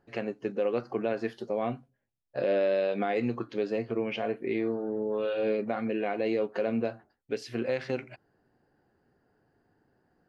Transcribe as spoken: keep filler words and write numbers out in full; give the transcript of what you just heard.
كانت الدرجات كلها زفت طبعا. آه، مع اني كنت بذاكر ومش عارف ايه وبعمل اللي عليا والكلام ده، بس في الاخر